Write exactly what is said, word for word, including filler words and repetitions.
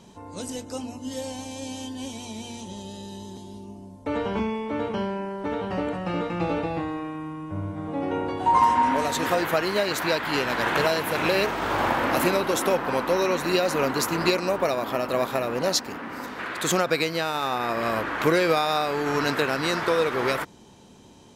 Oye, cómo viene. Hola, soy Javi Fariña y estoy aquí en la carretera de Cerler haciendo autostop, como todos los días durante este invierno, para bajar a trabajar a Benasque. Esto es una pequeña prueba, un entrenamiento de lo que voy a hacer.